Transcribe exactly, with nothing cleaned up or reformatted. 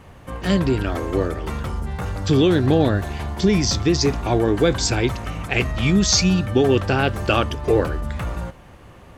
and in our world. To learn more, please visit our website at u c bogota dot org.